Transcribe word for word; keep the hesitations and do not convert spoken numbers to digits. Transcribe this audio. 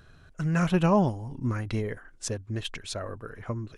"Not at all, my dear," said Mister Sowerberry humbly.